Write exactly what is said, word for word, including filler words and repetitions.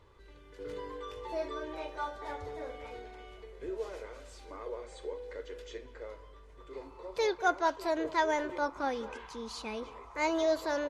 czerwonego kaptura. Była raz mała, słodka dziewczynka, którą kochał... Tylko posprzątałem pokoik dzisiaj. Aniuson